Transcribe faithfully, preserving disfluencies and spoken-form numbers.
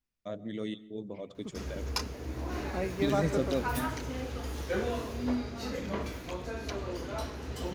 Army लो, ये वो बहुत कुछ होता है। हाँ, ये बात तो तो तो